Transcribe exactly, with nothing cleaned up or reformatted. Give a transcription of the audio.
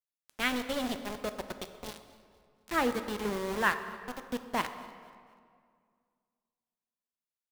หน้านี้ก็ยังเห็นทำตัวปกติใครจะไปรู้ล่ะก็คิดแบบ